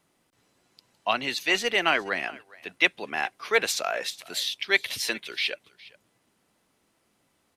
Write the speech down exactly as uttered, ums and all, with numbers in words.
On his visit in Iran, the diplomat criticized the strict censorship.